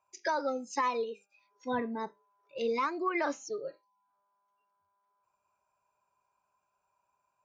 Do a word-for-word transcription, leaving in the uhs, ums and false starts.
Francisco González forma el ángulo sur.